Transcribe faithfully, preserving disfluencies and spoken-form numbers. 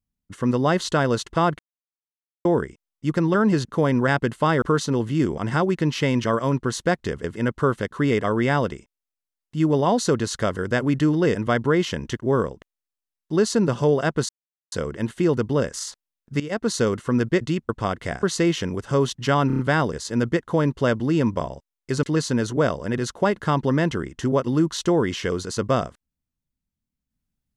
From the Lifestylist podcast story, you can learn his coin rapid-fire personal view on how we can change our own perspective if in a perfect create our reality. You will also discover that we do live in vibration to world. Listen the whole episode and feel the bliss. The episode from the Bit Deeper podcast, conversation with host John Vallis and the Bitcoin pleb Liam Ball, is a listen as well, and it is quite complementary to what Luke's story shows us above.